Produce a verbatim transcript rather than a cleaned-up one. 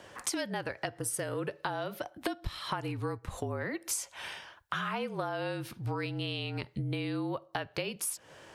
to another episode of the Potty Report. I love bringing new updates